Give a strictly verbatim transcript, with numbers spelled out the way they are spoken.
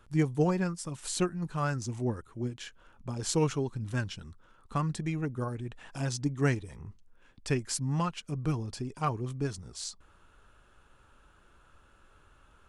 the avoidance of certain kinds of work which, by social convention, come to be regarded as degrading, takes much ability out of business.